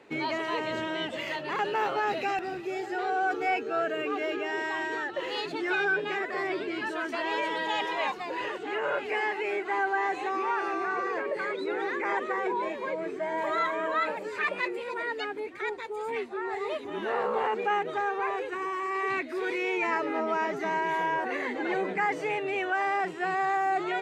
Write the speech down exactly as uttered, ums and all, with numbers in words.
Amawa kabuki so ne korangega. Yoga taiki kosa. Yoga vida wasa. Yoga taiki kosa. Mama bata wasa. Kuriyamu wasa. Yoga shimi wasa.